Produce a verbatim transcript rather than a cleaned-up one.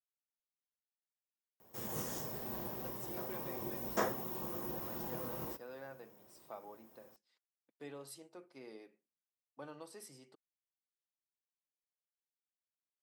Siempre me, me gustó demasiado, demasiado, era de mis favoritas. Pero siento que, bueno, no sé si, si tú